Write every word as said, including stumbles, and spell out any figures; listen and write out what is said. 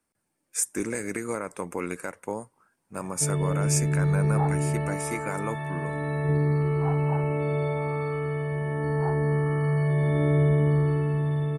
Στείλε γρήγορα τον Πολύκαρπο να μας αγοράσει κανένα παχύ-παχύ γαλόπουλο.